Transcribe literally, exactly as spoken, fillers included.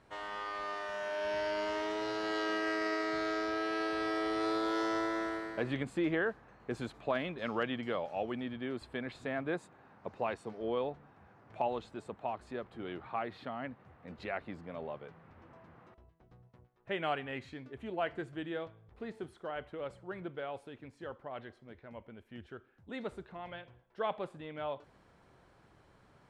As you can see here, this is planed and ready to go. All we need to do is finish sand this, apply some oil, polish this epoxy up to a high shine, and Jackie's gonna love it. Hey Naughty Nation, if you like this video, please subscribe to us, ring the bell so you can see our projects when they come up in the future. Leave us a comment, drop us an email.